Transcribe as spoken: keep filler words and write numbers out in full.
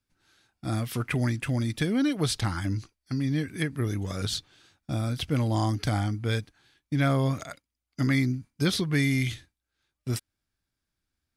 uh, for twenty twenty-two. And it was time. I mean, it, it really was. Uh, it's been a long time, but, you know, I mean, this will be the